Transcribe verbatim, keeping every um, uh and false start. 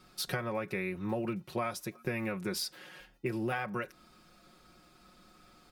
It's kind of like a molded plastic thing of this elaborate